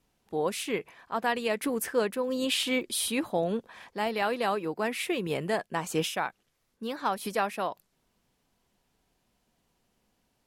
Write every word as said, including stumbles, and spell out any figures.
博士，澳大利亚注册中医师徐红，来聊一聊有关睡眠的那些事儿。您好，徐教授。